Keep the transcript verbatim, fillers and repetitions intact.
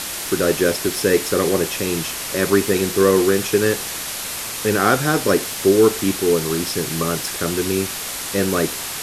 for digestive sake, because I don't want to change everything and throw a wrench in it. And I've had like four people in recent months come to me and like